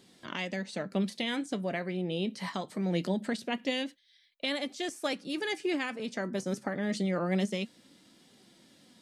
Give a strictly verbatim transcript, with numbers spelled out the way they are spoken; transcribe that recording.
either circumstance of whatever you need to help from a legal perspective. And it's just like, even if you have H R business partners in your organization,